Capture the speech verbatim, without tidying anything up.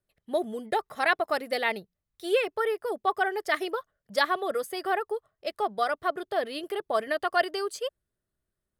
ମୋ ମୁଣ୍ଡ ଖରାପ କରିଦେଲାଣି! କିଏ ଏପରି ଏକ ଉପକରଣ ଚାହିଁବ, ଯାହା ମୋ ରୋଷେଇ ଘରକୁ ଏକ ବରଫାବୃତ ରିଙ୍କ୍‌ରେ ପରିଣତ କରିଦେଉଛି?